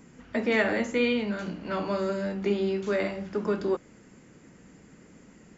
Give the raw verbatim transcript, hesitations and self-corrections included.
okay lah let's say you know normal day where I have to go to work